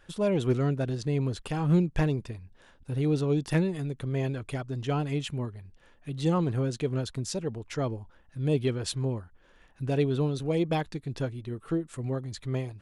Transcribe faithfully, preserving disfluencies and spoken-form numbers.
In his letters, we learned that his name was Calhoun Pennington, that he was a lieutenant in the command of Captain John H. Morgan, a gentleman who has given us considerable trouble and may give us more, and that he was on his way back to Kentucky to recruit for Morgan's command.